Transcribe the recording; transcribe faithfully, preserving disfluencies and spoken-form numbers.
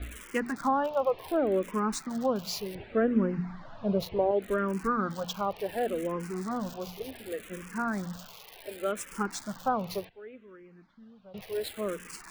Yet the cawing of a crow across the woods seemed friendly, and a small brown bird which hopped ahead along the road was intimate and kind, and thus touched the founts of bravery in the two venturous hearts.